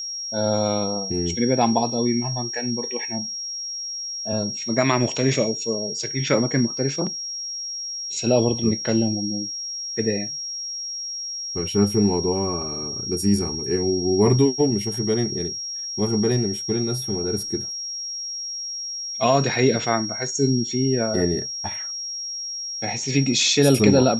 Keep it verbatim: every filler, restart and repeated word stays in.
آه مش امم. بنبعد عن بعض قوي مهما كان، برضو احنا آه في جامعة مختلفة او في ساكنين في اماكن مختلفة. بس لا برضو بنتكلم وبن- كده يعني. فشايف الموضوع آه، لذيذ عم إيه، وبرضه مش واخد بالي يعني، واخد بالي ان مش كل الناس في مدارس كده. اه دي حقيقة فعلا، بحس ان في يعني بحس في شلل اصل كده، لا